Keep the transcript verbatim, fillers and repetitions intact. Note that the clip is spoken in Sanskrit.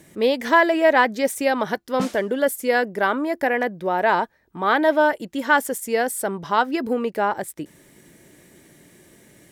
मेघालय राज्यस्य महत्त्वं तण्डुलस्य ग्राम्यकरणद्वारा मानव इतिहासस्य सम्भाव्यभूमिका अस्ति।